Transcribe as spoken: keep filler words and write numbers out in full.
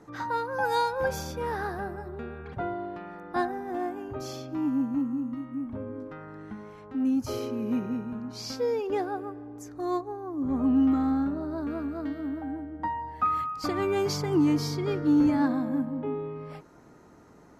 好像爱情，你去世又匆忙，这人生也是一样，